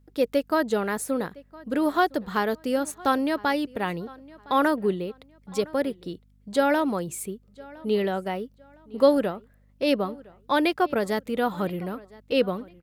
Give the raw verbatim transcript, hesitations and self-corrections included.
କେତେକ ଜଣାଶୁଣା ବୃହତ୍ ଭାରତୀୟ ସ୍ତନ୍ୟପାୟୀ ପ୍ରାଣୀ ଅଣଗୁଲେଟ୍, ଯେପରିକି ଜଳ ମଇଁଷି, ନୀଳଗାଈ, ଗୌର ଏବଂ ଅନେକ ପ୍ରଜାତିର ହରିଣ ଏବଂ